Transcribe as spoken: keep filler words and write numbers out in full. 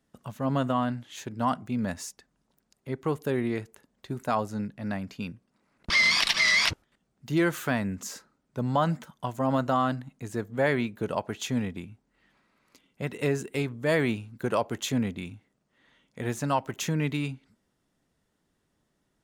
of Ramadan should not be missed. April thirtieth, two thousand nineteen. Dear friends, the month of Ramadan is a very good opportunity. It is a very good opportunity. It is an opportunity